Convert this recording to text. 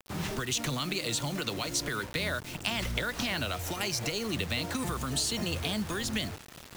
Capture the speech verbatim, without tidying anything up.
British Columbia is home to the White Spirit Bear, and Air Canada flies daily to Vancouver from Sydney and Brisbane.